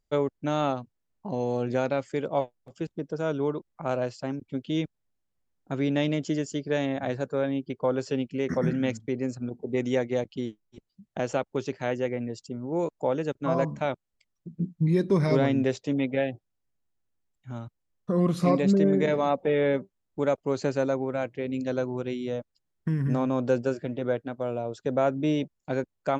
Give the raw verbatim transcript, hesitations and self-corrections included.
पे उठना और ज़्यादा फिर ऑफिस पे इतना सारा लोड आ रहा है इस टाइम, क्योंकि अभी नई नई चीज़ें सीख रहे हैं। ऐसा तो है नहीं कि कॉलेज से निकले, कॉलेज में एक्सपीरियंस हम लोग को दे दिया गया कि ऐसा आपको सिखाया जाएगा इंडस्ट्री में। वो कॉलेज अपना अलग हाँ, था। ये तो है पूरा भाई। इंडस्ट्री में गए। हाँ। और साथ इंडस्ट्री में गए, में। वहाँ पे पूरा प्रोसेस अलग हो रहा है, ट्रेनिंग अलग हो रही है। हम्म नौ हम्म। नौ दस दस घंटे बैठना पड़ रहा है, उसके बाद भी अगर काम